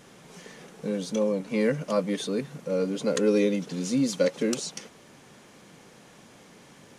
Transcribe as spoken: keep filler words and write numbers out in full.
There's no one here, obviously. Uh, there's not really any disease vectors.